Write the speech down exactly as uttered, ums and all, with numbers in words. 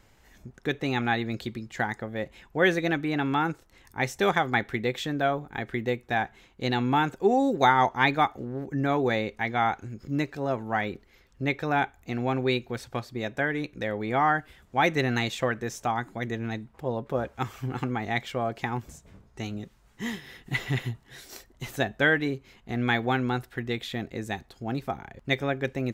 Good thing I'm not even keeping track of it. Where is it going to be in a month? I still have my prediction, though. I predict that in a month. Oh, wow. I got... No way. I got Nikola right. Nikola in one week was supposed to be at thirty. There we are. Why didn't I short this stock? Why didn't I pull a put on, on my actual accounts? Dang it. It's at thirty, and my one month prediction is at twenty-five. Nikola, good thing it's